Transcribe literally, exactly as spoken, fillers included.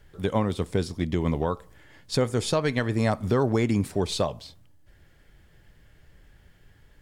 The owners are physically doing the work. So if they're subbing everything out, they're waiting for subs.